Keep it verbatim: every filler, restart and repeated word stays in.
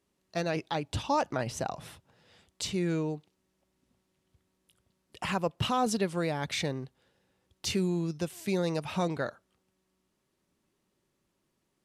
And I, I taught myself to have a positive reaction to the feeling of hunger.